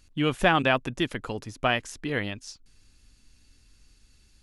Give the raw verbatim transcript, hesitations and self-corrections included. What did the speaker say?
You have found out the difficulties by experience.